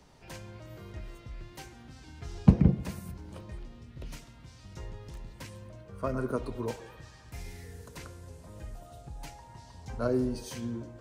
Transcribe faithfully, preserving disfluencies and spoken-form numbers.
ファイナルカットプロ来週